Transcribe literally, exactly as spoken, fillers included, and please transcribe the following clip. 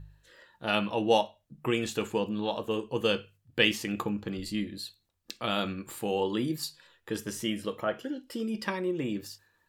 um, are what Green Stuff World and a lot of the other basing companies use um, for leaves, because the seeds look like little teeny tiny leaves.